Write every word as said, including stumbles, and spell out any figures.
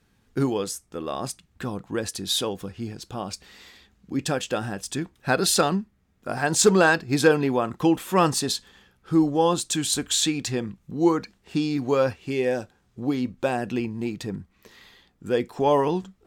who was the last, God rest his soul, for he has passed, we touched our hats to, had a son, a handsome lad, his only one, called Francis, who was to succeed him. Would he were here, we badly need him. They quarrelled,